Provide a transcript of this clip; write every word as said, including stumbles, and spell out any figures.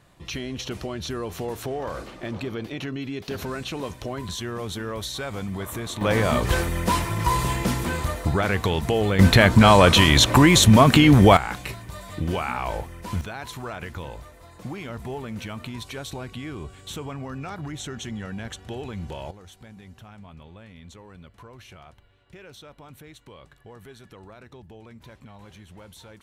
Change to zero point zero four four and give an intermediate differential of zero point zero zero seven with this layout. Radical Bowling Technologies Grease Monkey Whack. Wow, that's radical. We are bowling junkies just like you, so when we're not researching your next bowling ball or spending time on the lanes or in the pro shop, hit us up on Facebook or visit the Radical Bowling Technologies website